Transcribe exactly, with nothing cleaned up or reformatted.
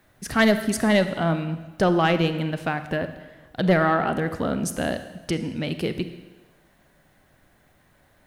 He's kind of he's kind of um, delighting in the fact that there are other clones that didn't make it. Be-